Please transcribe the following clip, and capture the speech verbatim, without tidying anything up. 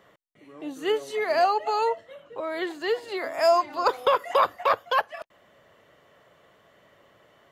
Is this your elbow? Or is this your elbow?